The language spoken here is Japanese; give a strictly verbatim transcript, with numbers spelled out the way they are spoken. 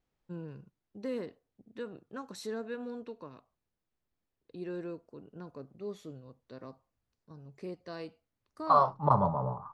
うん。で、で、なんか調べ物とか、いろいろこう、なんかどうすんのって言ったら、あの、携帯あ、か、まあまあまあま